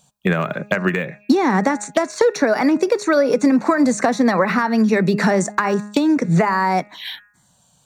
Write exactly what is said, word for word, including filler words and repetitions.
you know, every day. Yeah, that's that's so true. And I think it's really, it's an important discussion that we're having here, because I think that